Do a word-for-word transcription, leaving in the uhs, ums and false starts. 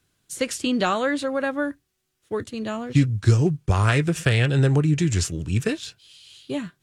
sixteen dollars or whatever, fourteen dollars. You go buy the fan, and then what do you do? Just leave it? Yeah.